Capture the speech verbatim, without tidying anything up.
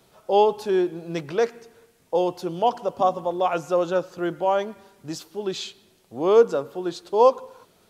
or to neglect or to mock the path of Allah Azza wa Jalla through buying these foolish words and foolish talk,